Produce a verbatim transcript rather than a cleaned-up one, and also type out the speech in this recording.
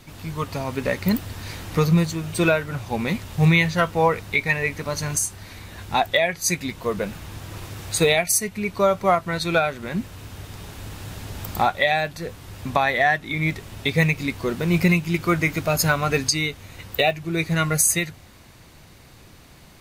কি করতে হবে দেখেন, প্রথমে চলে আসবেন হোমে। হোমে আসার পর এখানে দেখতে পাচ্ছেন অ্যাডসে ক্লিক করবেন। সো অ্যাডসে ক্লিক করার পর আপনারা চলে আসবেন অ্যাড বাই অ্যাড ইউনিট, এখানে ক্লিক করবেন। এখানে ক্লিক করে দেখতে পাচ্ছেন আমাদের যে অ্যাডগুলো এখানে আমরা সেট